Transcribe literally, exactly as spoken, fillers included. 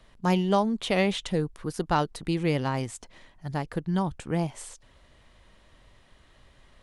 My long-cherished hope was about to be realized, and I could not rest.